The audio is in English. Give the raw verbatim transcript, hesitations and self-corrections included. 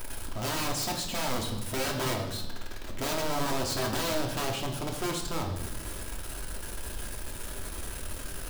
I ran six trials with four dogs, driving them on a Siberian fashion for the first time.